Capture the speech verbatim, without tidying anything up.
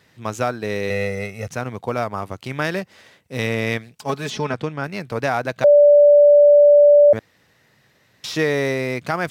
מזל יצאנו מכל המאבקים האלה. עוד איזשהו נתון מעניין, אתה יודע, עד הכ... שכמה